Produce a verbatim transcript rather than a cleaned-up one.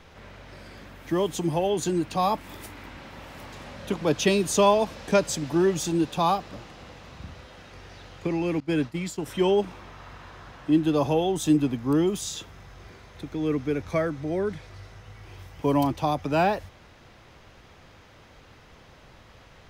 Drilled some holes in the top. Took my chainsaw, cut some grooves in the top. Put a little bit of diesel fuel into the holes, into the grooves. Took a little bit of cardboard, put on top of that.